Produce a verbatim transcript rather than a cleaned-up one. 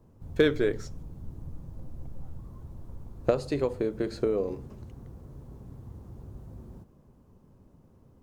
Philipix. Lass dich auf Philipix hören.